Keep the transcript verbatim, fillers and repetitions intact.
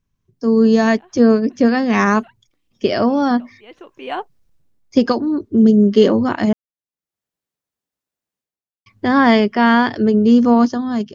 Tôi ờ, chưa chưa có gặp, kiểu ờ, Trộm vía, trộm vía. thì cũng mình kiểu gọi đó, rồi có mình đi vô xong rồi